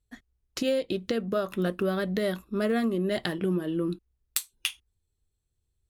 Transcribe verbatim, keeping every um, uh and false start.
tye i te bok latwok adek ma rangine alum alum.